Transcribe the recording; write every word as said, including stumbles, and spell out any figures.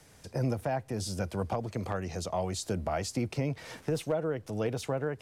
And the fact is, is that the Republican Party has always stood by Steve King. This rhetoric, the latest rhetoric,